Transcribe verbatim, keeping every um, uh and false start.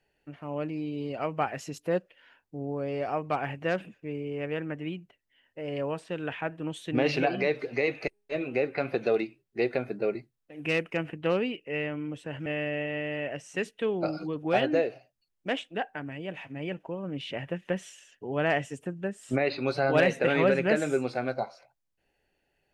من حوالي أربع أسيستات وأربع أهداف في ريال مدريد. آه، وصل لحد نص ماشي. لا، النهائي. جايب جايب كام جايب كام في الدوري جايب كام في الدوري جايب كام في الدوري؟ آه، مساهمة، أسيست آه، وجوان. اهداف. ماشي، لا، ما هي الح... ما هي الكورة مش أهداف بس ولا أسيستات بس ماشي، ولا مساهمات. تمام، يبقى استحواذ نتكلم بس. بالمساهمات احسن.